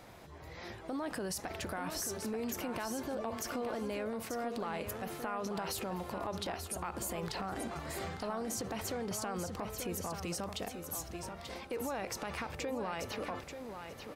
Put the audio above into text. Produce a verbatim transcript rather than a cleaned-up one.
Unlike other spectrographs, moons can gather the optical and near-infrared light of a thousand astronomical objects at the same time, allowing us to better understand the properties of these objects. It works by capturing light through optical